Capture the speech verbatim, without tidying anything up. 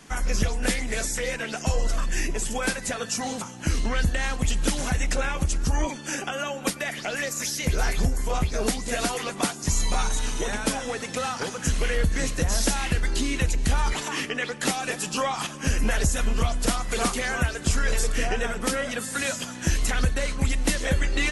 Is your name, they'll say it in the oath and swear to tell the truth. Run down what you do, how you clown with your crew. Along with that, a list of shit like who fucked and who tell all about your spots. What you do, where they glock. But every bitch that you shot, every key that you cop, and every car that you drop. ninety-seven drop top, and a Carolina trips, and every girl you to flip. Time of day when you dip, every deal.